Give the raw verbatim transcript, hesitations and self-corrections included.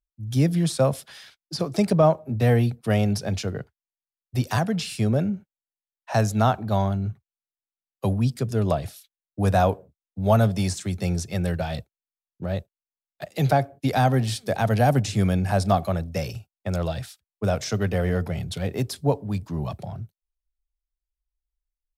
Give yourself, so think about dairy, grains, and sugar. The average human has not gone a week of their life without one of these three things in their diet, right? In fact, the average, the average, average human has not gone a day in their life without sugar, dairy, or grains, right? It's what we grew up on.